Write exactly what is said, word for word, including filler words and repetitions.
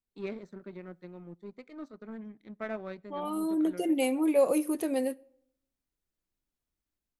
Y es eso lo que yo no tengo mucho. Viste que nosotros en, en Paraguay tenemos No, mucho no calor. tenemos lo. Hoy justamente